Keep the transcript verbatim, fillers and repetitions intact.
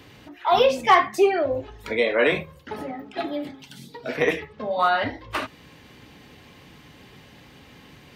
I just got two. Okay, ready? Yeah, thank you. Okay. One.